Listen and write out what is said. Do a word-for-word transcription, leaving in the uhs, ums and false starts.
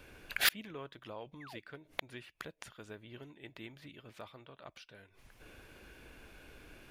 Viele Leute glauben, sie könnten sich Plätze reservieren, indem sie ihre Sachen dort abstellen.